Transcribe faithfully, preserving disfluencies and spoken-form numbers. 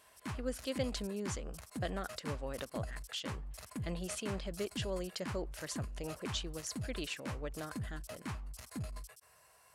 He was given to musing, but not to avoidable action, and he seemed habitually to hope for something which he was pretty sure would not happen.